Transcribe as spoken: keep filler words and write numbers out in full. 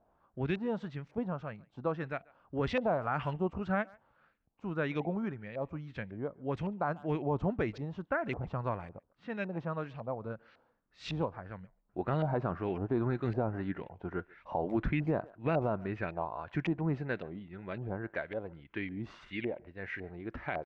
我对这件事情非常上瘾，直到现在。我现在来杭州出差，住在一个公寓里面，要住一整个月。我从南我我从北京是带了一块香皂来的，现在那个香皂就躺在我的洗手台上面。我刚才还想说，我说这东西更像是一种就是好物推荐，万万没想到啊，就这东西现在等于已经完全是改变了你对于洗脸这件事情的一个态